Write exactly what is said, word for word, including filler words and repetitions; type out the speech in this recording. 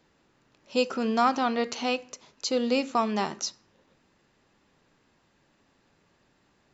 He could not undertake to live on that.